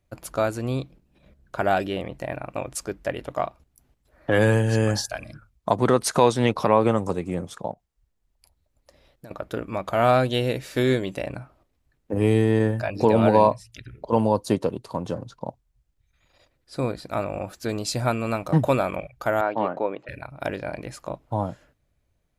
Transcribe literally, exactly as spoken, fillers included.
使わずに唐揚げみたいなのを作ったりとかへしまえ。したね。油使わずに唐揚げなんかできるんですか？なんかと、まあ唐揚げ風みたいなええ。感じではあるんで衣が、すけど。衣がついたりって感じなんですか？そうです。あの、普通に市販のなんかうん。粉の唐揚げはい。粉みたいなあるじゃないですか。はい。